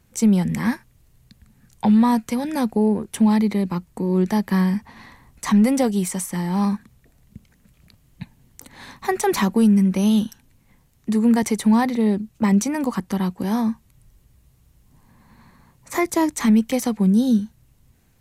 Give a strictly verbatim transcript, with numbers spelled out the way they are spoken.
쯤이었나? 엄마한테 혼나고 종아리를 맞고 울다가 잠든 적이 있었어요. 한참 자고 있는데 누군가 제 종아리를 만지는 것 같더라고요. 살짝 잠이 깨서 보니